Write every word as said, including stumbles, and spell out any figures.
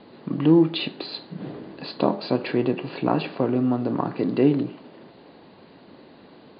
Blue chips stocks are traded with large volume on the market daily.